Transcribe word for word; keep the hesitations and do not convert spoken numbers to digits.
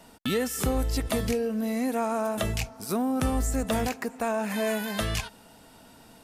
ये सोच के दिल मेरा जोरों से धड़कता है,